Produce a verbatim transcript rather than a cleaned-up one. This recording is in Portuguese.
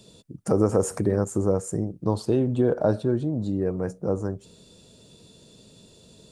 Todas as crianças assim, não sei de- as de hoje em dia, mas das antigas.